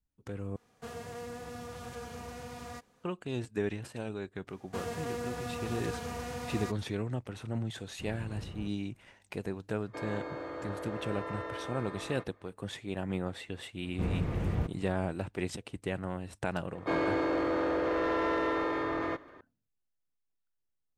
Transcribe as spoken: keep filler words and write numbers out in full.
pero creo que es- debería ser algo de que preocuparte. Yo creo que si eres, si te considero una persona muy social, así que te gusta, te, te gusta mucho hablar con las personas, lo que sea, te puedes conseguir amigos sí o sí y, y ya la experiencia aquí ya no es tan abrumante.